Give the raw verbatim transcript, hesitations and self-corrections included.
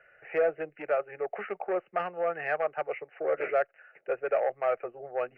Bisher sind wir da, also die nur Kuschelkurs machen wollen. Herr Herband haben wir schon vorher gesagt, dass wir da auch mal versuchen wollen, die